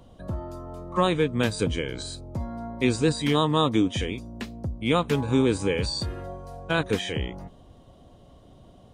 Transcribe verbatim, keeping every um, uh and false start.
Private messages. Is this Yamaguchi? Yup, and who is this? Akashi.